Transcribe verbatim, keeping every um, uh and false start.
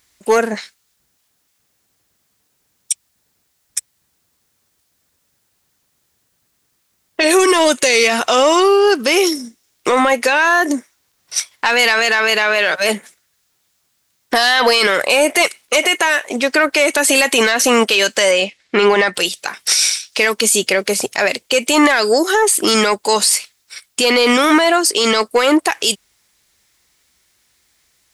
ocurra. Es una botella. Oh, ve. Oh my God. A ver, a ver, a ver, a ver, a ver. Ah, bueno, este, este está, yo creo que esta sí la atinás sin que yo te dé ninguna pista. Creo que sí, creo que sí. A ver, ¿qué tiene agujas y no cose? Tiene números y no cuenta y